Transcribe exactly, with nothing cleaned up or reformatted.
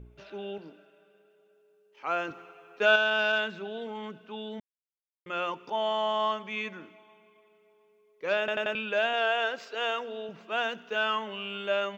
حتى زرتم مقابر كلا سوف تعلمون